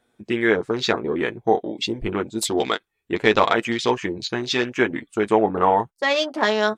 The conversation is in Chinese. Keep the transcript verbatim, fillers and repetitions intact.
订阅、分享、留言或五星评论支持我们，也可以到 I G 搜寻生鲜眷侣追踪我们哦。最近团员